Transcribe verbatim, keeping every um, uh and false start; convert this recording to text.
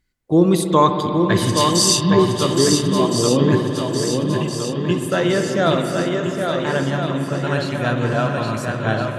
Como estoque, a gente tinha os sabores de mamona. E saía assim, ó, saía assim, ó. Cara, minha mãe, quando ela chegava, olhava pra nossa cara,